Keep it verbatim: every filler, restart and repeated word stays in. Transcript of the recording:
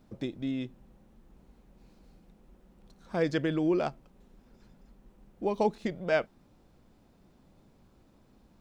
ปกติดีใครจะไปรู้ล่ะว่าเขาคิดแบบ